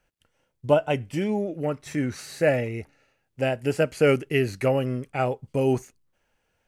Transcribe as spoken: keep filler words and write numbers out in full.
But I do want to say that this episode is going out both